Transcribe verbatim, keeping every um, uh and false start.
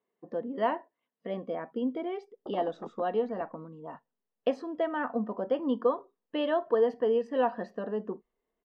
autoridad frente a Pinterest y a los usuarios de la comunidad. Es un tema un poco técnico, pero puedes pedírselo al gestor de tu